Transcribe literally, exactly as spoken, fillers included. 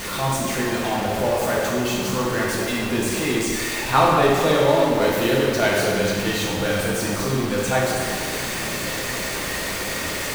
concentrated on the qualified tuition programs in this case, how do they play along with the other types of educational benefits, including the types of